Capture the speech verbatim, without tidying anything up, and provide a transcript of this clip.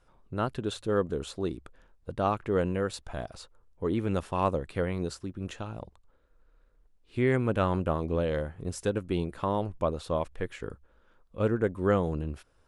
Not to disturb their sleep, the doctor and nurse pass, or even the father carrying the sleeping child. Here Madame Danglars, instead of being calmed by the soft picture, uttered a groan and